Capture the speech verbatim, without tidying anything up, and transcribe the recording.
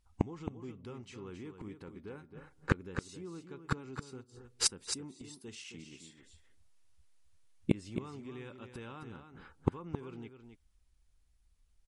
может быть дан человеку и тогда, когда силы, как кажется, совсем истощились. Из Евангелия от Иоанна вам наверняка